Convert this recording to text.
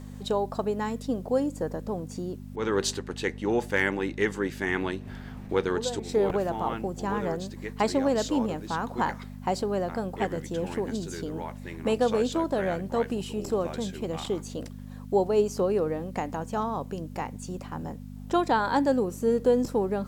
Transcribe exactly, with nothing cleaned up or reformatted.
就 COVID 十九 规则的动机， Whether it's to protect your family, every family, whether it's to 是为了保护家人，还是为了避免罚款，还是为了更快地结束疫情，每个维州的人都必须做正确的事情。我为所有人感到骄傲并感激他们。州长安德鲁斯敦促任何